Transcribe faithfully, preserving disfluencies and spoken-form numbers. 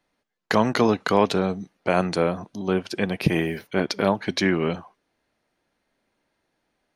Gongalagoda Banda lived in a cave at Elkaduwa.